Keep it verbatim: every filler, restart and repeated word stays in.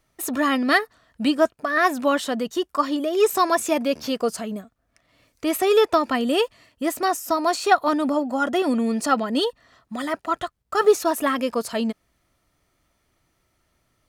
यस ब्रान्डमा विगत पाँच वर्षदेखि कहिल्यै समस्या देखिएको छैन, त्यसैले तपाईँले यसमा समस्या अनुभव गर्दै हुनुहुन्छ भनी मलाई पटक्क विश्वास लागेको छैन।